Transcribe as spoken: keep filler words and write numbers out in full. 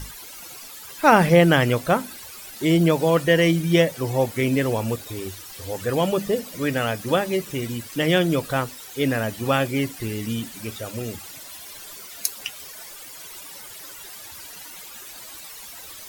Haha hena nyoka inyogondereirie ruhonge-ini rwa muti. Ruhonge rwa muti rwina rangi wa gitiri, nayo nyoka ina rangi wa gitiri gicamu.